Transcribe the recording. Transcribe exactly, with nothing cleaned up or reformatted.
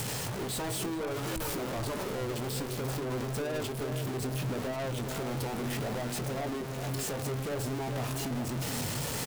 au sens où, euh, bon, par exemple, euh, je me suis expatrié en Angleterre, j'ai fait toutes mes études là-bas, j'ai très longtemps vécu là-bas, et cetera. Mais ça faisait quasiment partie des études.